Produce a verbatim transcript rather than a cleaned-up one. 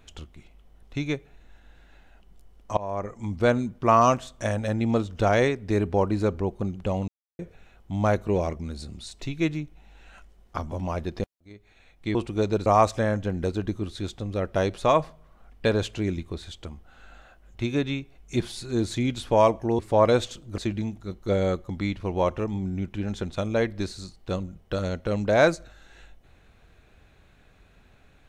की, ठीक है। और when plants and animals die, their bodies are broken down by microorganisms, ठीक है जी। अब हम आ जाते हैं कि together grasslands and desert ecosystems are types of terrestrial ecosystem, ठीक है जी। If seeds fall close forest, seeding uh, compete for water, nutrients and sunlight. This is termed, uh, termed as